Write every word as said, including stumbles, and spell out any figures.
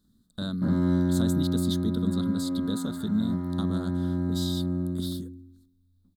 Ähm, das heißt nicht, dass die späteren Sachen, dass ich die besser finde, aber ich, ich